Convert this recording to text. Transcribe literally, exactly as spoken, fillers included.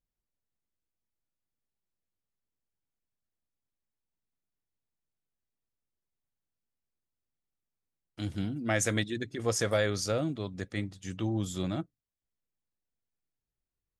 Uhum, mas à medida que você vai usando, depende de- do uso, né?